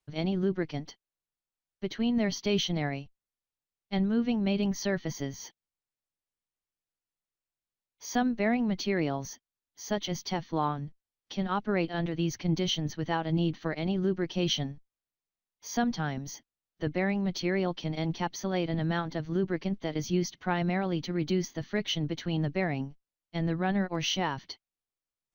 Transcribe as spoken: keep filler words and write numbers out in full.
of any lubricant between their stationary and moving mating surfaces. Some bearing materials, such as Teflon, can operate under these conditions without a need for any lubrication. Sometimes, the bearing material can encapsulate an amount of lubricant that is used primarily to reduce the friction between the bearing and the runner or shaft.